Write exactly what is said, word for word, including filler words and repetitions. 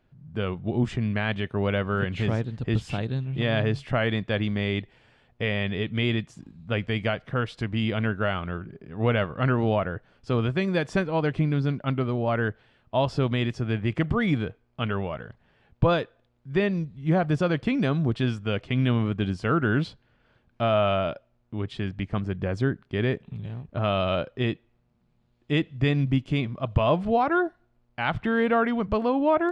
the ocean magic or whatever, the and trident his, his Poseidon or something? Yeah, his trident that he made, and it made it like they got cursed to be underground or whatever, underwater. So the thing that sent all their kingdoms in, under the water also made it so that they could breathe underwater. But then you have this other kingdom, which is the kingdom of the deserters, uh, which is becomes a desert. Get it? Yeah. Uh, it it then became above water after it already went below water.